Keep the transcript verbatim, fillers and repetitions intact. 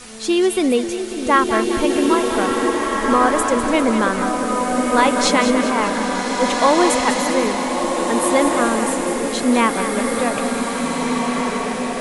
She was a neat, dapper, pink and white girl, modest and prim in manner, light shiny hair, which always kept smooth, and slim hands which never looked dirty.